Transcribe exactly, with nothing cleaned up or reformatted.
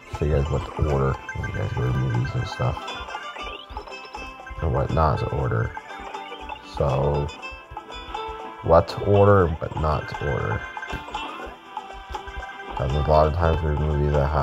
show you guys what to order when you guys go to movies and stuff, and what not to order. So, what to order, but not to order. Because a lot of times there's movies that have